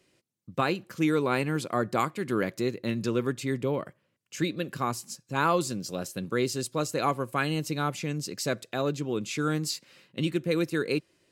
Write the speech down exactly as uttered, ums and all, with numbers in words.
Bite Clear Aligners are doctor-directed and delivered to your door. Treatment costs thousands less than braces, plus they offer financing options, accept eligible insurance, and you could pay with your